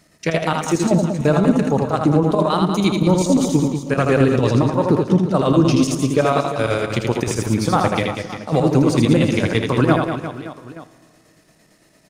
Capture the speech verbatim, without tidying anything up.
Cioè, ah, si sono veramente portati molto avanti, non solo su, per avere le dosi, ma proprio tutta la logistica eh, che potesse funzionare, che a volte uno si dimentica che il problema